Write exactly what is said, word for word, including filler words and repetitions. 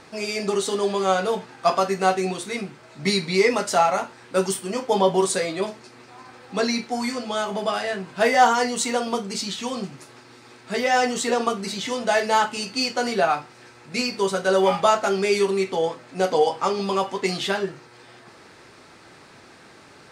i-endorso ng mga ano, kapatid nating Muslim, B B M at Sara, na gusto nyo pumabor sa inyo. Mali po yun, mga kababayan. Hayaan nyo silang magdesisyon. Hayaan nyo silang magdesisyon dahil nakikita nila dito sa dalawang batang mayor nito na to ang mga potensyal.